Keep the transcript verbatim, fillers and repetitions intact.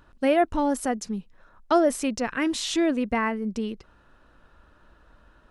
Later Paula said to me, "Oh, Lisita, I'm surely bad indeed."